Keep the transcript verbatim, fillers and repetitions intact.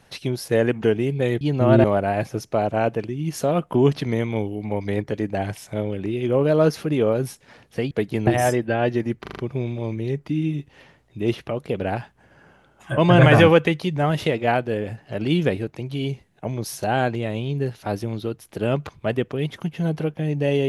Acho que o cérebro ali, né, ignora ignorar essas paradas ali e só curte mesmo o momento ali da ação ali, é igual Velozes e Furiosos. Você ignora a Isso. realidade ali por um momento e deixa o pau quebrar. Ô, É mano, mas eu verdade. vou ter que dar uma chegada ali, velho. Eu tenho que almoçar ali ainda, fazer uns outros trampos, mas depois a gente continua trocando ideia